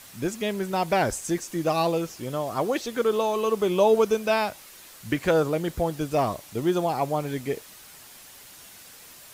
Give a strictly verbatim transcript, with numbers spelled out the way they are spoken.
this game is not bad. sixty dollars, you know. I wish it could have lowered a little bit lower than that, because let me point this out. The reason why I wanted to get